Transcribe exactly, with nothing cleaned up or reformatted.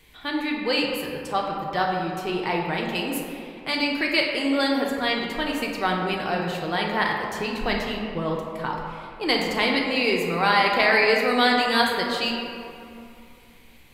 one hundred weeks at the top of the W T A rankings. And in cricket, England has claimed a twenty-six run win over Sri Lanka at the T twenty World Cup. In entertainment news, Mariah Carey is reminding us that she